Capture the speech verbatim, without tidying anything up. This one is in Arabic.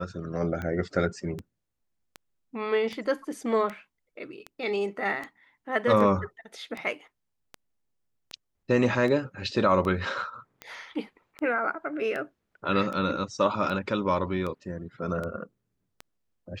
مثلا ولا حاجة في ثلاث سنين. ماشي، ده استثمار. يعني انت لغاية دلوقتي ما اه. استمتعتش بحاجة. تاني حاجة هشتري عربية. على العربيات. انا انا الصراحة انا كلب عربيات يعني، فانا